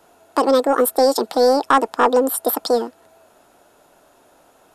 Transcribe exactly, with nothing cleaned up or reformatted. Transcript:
But when I go on stage and play, all the problems disappear.